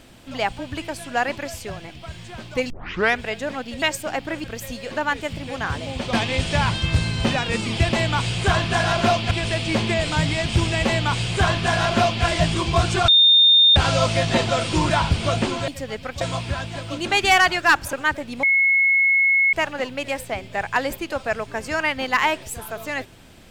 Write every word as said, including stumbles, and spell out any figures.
Assemblea pubblica sulla repressione. Per il giorno di ingresso è previsto presidio davanti al tribunale. La repitema, salta la roca que te sistema y es un enema, salta la roca y es un bolso che te tortura con tu inizio del processo. Quindi Media e Radio Gap, tornate di all'interno del Media Center, allestito per l'occasione nella ex stazione